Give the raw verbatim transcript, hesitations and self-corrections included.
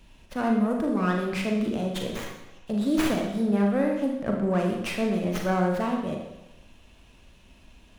So I mowed the lawn and trimmed the edges, and he said he never had a boy trim it as well as I did.